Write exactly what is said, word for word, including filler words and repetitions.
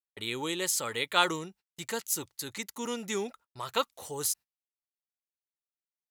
गाडयेवयले सडे काडून तिका चकचकीत करून दिवंक म्हाका खोस